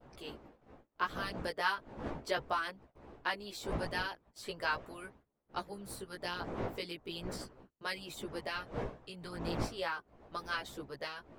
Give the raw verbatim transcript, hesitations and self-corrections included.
ꯀꯤ ꯑꯍꯥꯟꯕꯗ ꯖꯄꯥꯟ, ꯑꯅꯤꯁꯨꯕꯗ ꯁꯤꯡꯒꯥꯄꯨꯔ, ꯑꯍꯨꯝꯁꯨꯕꯗ ꯐꯤꯂꯤꯄꯤꯟꯁ, ꯃꯔꯤꯁꯨꯕꯗ ꯏꯟꯗꯣꯅꯦꯁꯤꯌꯥ, ꯃꯉꯥꯁꯨꯕꯗ